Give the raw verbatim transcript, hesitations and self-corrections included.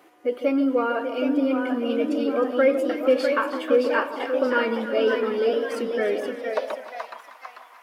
The Keniwa Indian community operates a fish hatchery at Equimining Bay on Lake Superior.